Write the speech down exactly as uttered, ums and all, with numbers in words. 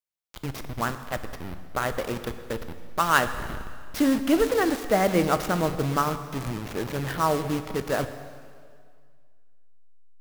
He's one captain by the age of thirty-five, to give us an understanding of some of the mouth diseases and how we could uh,